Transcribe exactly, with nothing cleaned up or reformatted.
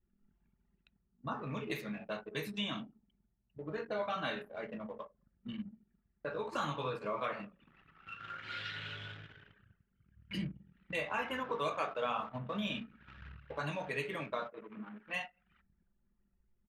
まず無理ですよね。だって別人やん。僕絶対わかんないです、相手のこと。うん。だって奥さんのことですら分からへん。で、相手のこと分かったら、本当にお金儲けできるんかっていう部分なんですね。